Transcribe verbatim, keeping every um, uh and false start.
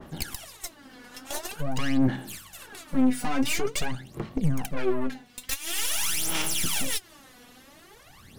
And then when you fire the shutter in that mode,